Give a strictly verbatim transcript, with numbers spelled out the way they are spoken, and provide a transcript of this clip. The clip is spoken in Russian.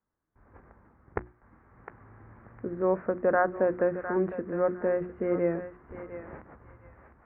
зов операция тайфун четвертая серия